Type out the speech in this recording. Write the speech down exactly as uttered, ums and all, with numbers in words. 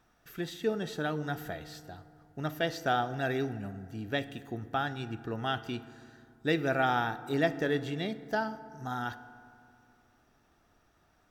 Flessione sarà una festa, una festa, una reunion di vecchi compagni diplomati. Lei verrà eletta reginetta, ma